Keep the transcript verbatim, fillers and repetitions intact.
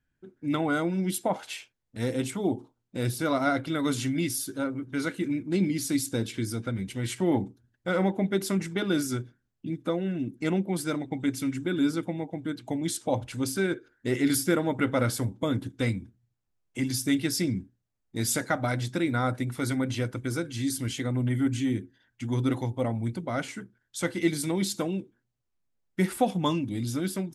não é um esporte. É, é tipo, é, sei lá, aquele negócio de Miss, é, apesar que nem Miss é estética exatamente, mas tipo, é é uma competição de beleza. Então, eu não considero uma competição de beleza como uma competi como um esporte. Você, é, eles terão uma preparação punk? Tem. Eles têm que, assim, eh, se acabar de treinar, tem que fazer uma dieta pesadíssima, chegar no nível de, de gordura corporal muito baixo. Só que eles não estão performando, eles não estão